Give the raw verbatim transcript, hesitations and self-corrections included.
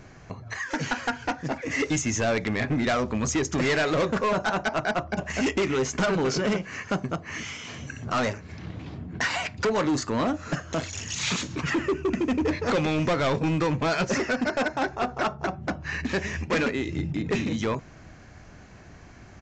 Y si sabe que me han mirado como si estuviera loco. Y lo estamos, ¿eh? A ver, ¿cómo luzco, eh? Como un vagabundo más. Bueno, y, y, y yo...